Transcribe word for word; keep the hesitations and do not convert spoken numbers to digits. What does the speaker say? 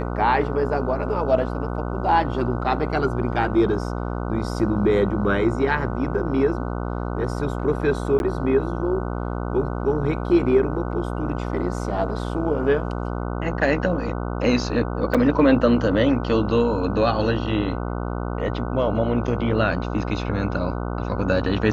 molecagem, mas agora não, agora já está na faculdade, já não cabe aquelas brincadeiras do ensino médio mais, e a vida mesmo, né, seus professores mesmo vão, vão, vão requerer uma postura diferenciada sua, né? É, cara, então, é isso, eu, eu acabei comentando também que eu dou, dou aulas de, é tipo uma, uma monitoria lá, de física experimental na faculdade, às vezes